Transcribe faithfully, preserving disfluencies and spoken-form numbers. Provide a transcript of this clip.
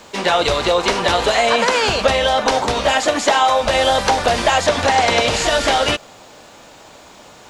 今朝有酒今朝醉，为了不哭大声笑，为了不烦大声呸，小小的。